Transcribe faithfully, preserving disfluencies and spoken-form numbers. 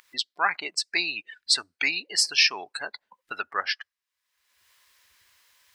is brackets B. So B is the shortcut for the brushed